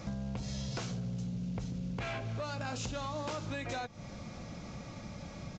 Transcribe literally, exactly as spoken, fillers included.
But I sure think I